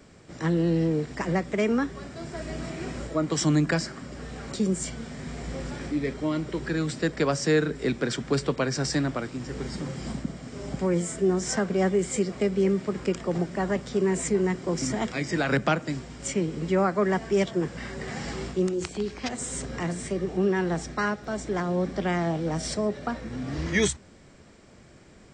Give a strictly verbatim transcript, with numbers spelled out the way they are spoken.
Al, a la crema. ¿Cuántos son en casa? quince. ¿Y de cuánto cree usted que va a ser el presupuesto para esa cena para quince personas? Pues no sabría decirte bien porque como cada quien hace una cosa. Ahí se la reparten. Sí, yo hago la pierna y mis hijas hacen una las papas, la otra la sopa. ¿Y usted?